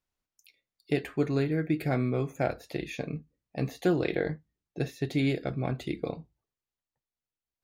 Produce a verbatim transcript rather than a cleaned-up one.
It would later become Moffat Station, and still later, the city of Monteagle.